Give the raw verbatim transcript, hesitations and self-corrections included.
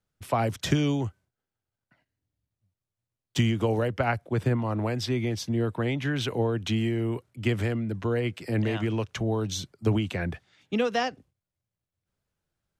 five two. Do you go right back with him on Wednesday against the New York Rangers, or do you give him the break and maybe yeah. look towards the weekend? You know, that